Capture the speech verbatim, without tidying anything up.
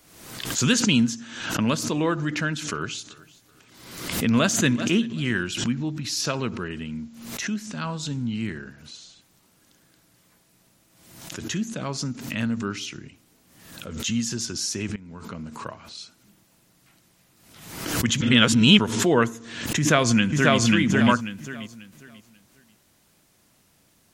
So this means, unless the Lord returns first, in less than eight years, we will be celebrating two thousand years. The two thousandth anniversary of Jesus' saving work on the cross. Which means on April fourth, two thousand thirty-three, will mark